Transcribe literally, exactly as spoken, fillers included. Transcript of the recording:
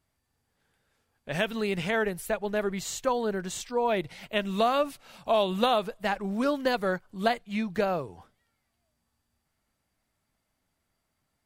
A heavenly inheritance that will never be stolen or destroyed. And love, oh, love that will never let you go.